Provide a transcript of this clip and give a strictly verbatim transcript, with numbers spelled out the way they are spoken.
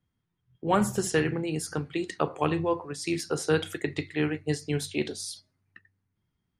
Once the ceremony is complete, a polywog receives a certificate declaring his new status.